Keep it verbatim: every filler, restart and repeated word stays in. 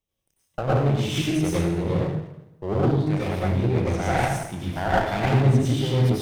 Aber die Schiffswende und der Familie besaß die Fahrt einen sicheren